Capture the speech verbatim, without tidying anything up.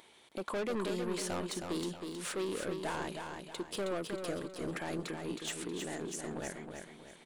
Accordingly, he resolved to be free or die, to kill or be killed in trying to reach free land somewhere.